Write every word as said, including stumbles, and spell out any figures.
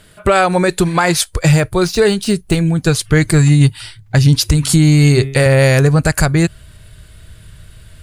Para um momento mais é, positivo, a gente tem muitas percas e a gente tem que é, levantar a cabeça.